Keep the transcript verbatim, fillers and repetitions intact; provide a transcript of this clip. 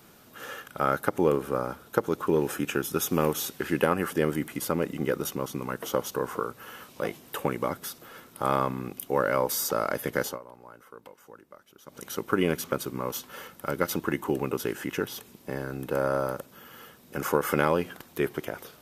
Uh, a couple of uh, couple of cool little features. This mouse, if you're down here for the M V P Summit, you can get this mouse in the Microsoft Store for like twenty bucks, um, or else uh, I think I saw it online for about forty bucks or something. So pretty inexpensive mouse. Uh, got some pretty cool Windows eight features. And uh, and for a finale, Dave Paquette.